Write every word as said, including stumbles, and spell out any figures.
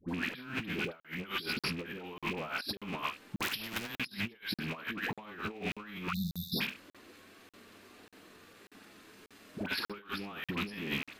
Return to the diagnosis in the middle of glioblastoma, which you then suggest might require whole brain resection. As clear as light, continue.